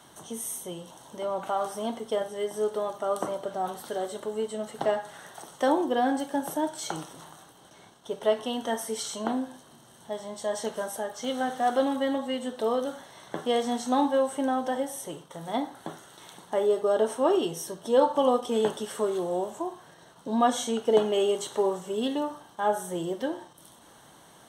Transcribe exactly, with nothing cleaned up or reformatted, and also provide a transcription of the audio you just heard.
Esqueci. Dei uma pausinha, porque às vezes eu dou uma pausinha pra dar uma misturadinha pro vídeo não ficar tão grande e cansativo. Que pra quem tá assistindo, a gente acha cansativo, acaba não vendo o vídeo todo e a gente não vê o final da receita, né? Aí agora foi isso. O que eu coloquei aqui foi ovo, uma xícara e meia de polvilho azedo.